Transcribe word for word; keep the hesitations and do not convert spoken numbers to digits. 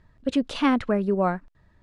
But you can't where you are.